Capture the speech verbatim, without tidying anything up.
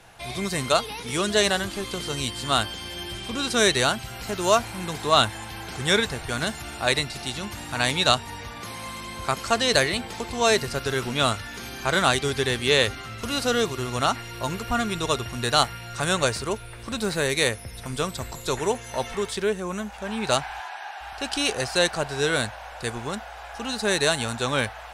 우등생과 위원장이라는 캐릭터성이 있지만 프로듀서에 대한 태도와 행동 또한 그녀를 대표하는 아이덴티티 중 하나입니다. 각 카드에 달린 코토와의 대사들을 보면 다른 아이돌들에 비해 프로듀서를 부르거나 언급하는 빈도가 높은 데다 가면 갈수록 프로듀서에게 점점 적극적으로 어프로치를 해오는 편입니다. 특히 에스알 카드들은 대부분 프로듀서에 대한 연정을